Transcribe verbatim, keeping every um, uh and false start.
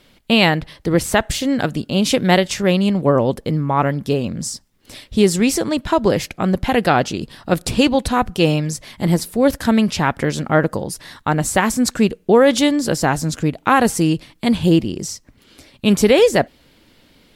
and the reception of the ancient Mediterranean world in modern games. He has recently published on the pedagogy of tabletop games and has forthcoming chapters and articles on Assassin's Creed Origins, Assassin's Creed Odyssey, and Hades. In today's episode,